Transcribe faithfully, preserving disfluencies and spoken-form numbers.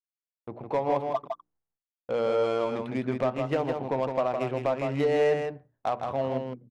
Donc on commence par, euh, on est tous les deux parisiens, donc on commence par la région parisienne. Après, on